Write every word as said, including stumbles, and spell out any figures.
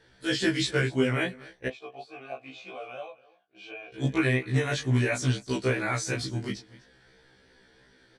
To ešte vyšperkujeme, ešte to posledujeme na vyšší level, že úplne hneď načku bude jasné, že toto je nás, chcem si kúpiť